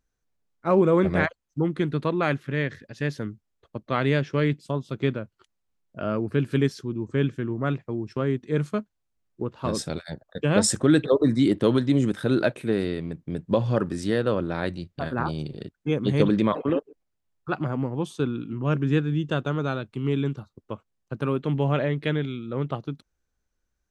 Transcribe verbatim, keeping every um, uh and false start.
او لو انت تمام. عايز ممكن تطلع الفراخ اساسا، تحط عليها شويه صلصه كده، آه، وفلفل اسود وفلفل وملح وشويه قرفه يا وتحطها. سلام. بس كل التوابل دي التوابل دي مش بتخلي الاكل مت- متبهر بزياده ولا عادي لا بالعكس، يعني؟ هي ما هي التوابل دي معقوله؟ لا، ما هو ما هو بص، البهار بزياده دي تعتمد على الكميه اللي انت هتحطها. حتى لو انت مبهر ايا كان ال- لو انت حطيت